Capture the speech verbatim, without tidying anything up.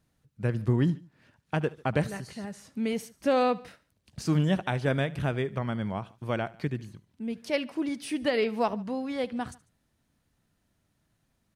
David Bowie à, à Bercy. La classe. Mais stop. Souvenir à jamais gravé dans ma mémoire. Voilà, que des bisous. Mais quelle coolitude d'aller voir Bowie avec Marseille.